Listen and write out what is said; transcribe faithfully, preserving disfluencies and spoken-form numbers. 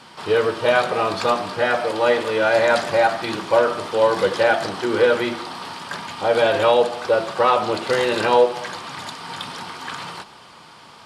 If you ever tap it on something, tap it lightly. I have tapped these apart before by tapping too heavy. I've had help. That's the problem with training help.